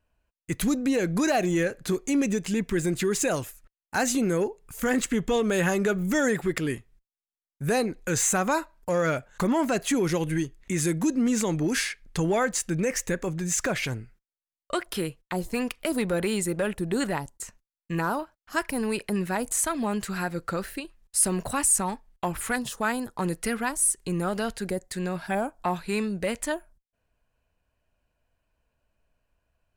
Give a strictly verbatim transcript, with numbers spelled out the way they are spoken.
It would be a good idea to immediately present yourself. As you know, French people may hang up very quickly. Then a ça va or a comment vas-tu aujourd'hui is a good mise en bouche towards the next step of the discussion. Okay, I think everybody is able to do that. Now, how can we invite someone to have a coffee, some croissant, or French wine on a terrace in order to get to know her or him better?